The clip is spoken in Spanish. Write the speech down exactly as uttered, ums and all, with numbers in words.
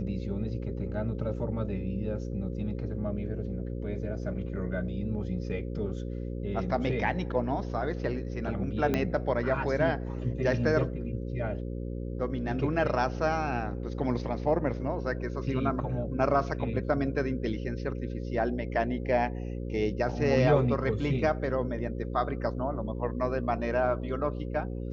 condiciones y que tengan otras formas de vidas, no tienen que ser mamíferos, sino que puede ser hasta microorganismos, insectos. Eh, hasta no mecánico, sé. ¿no? ¿Sabes? Si, si en algún planeta por allá ah, afuera sí, ya está artificial. dominando una raza, pues como los Transformers, ¿no? O sea, que es así sí, una, como, una raza sí. completamente de inteligencia artificial, mecánica, que ya se autorreplica, sí. pero mediante fábricas, ¿no? A lo mejor no de manera biológica,